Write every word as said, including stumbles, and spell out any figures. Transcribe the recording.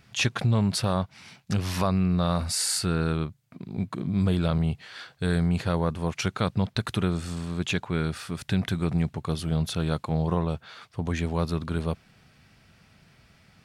cieknąca wanna z mailami Michała Dworczyka. No te, które wyciekły w, w tym tygodniu, pokazujące, jaką rolę w obozie władzy odgrywa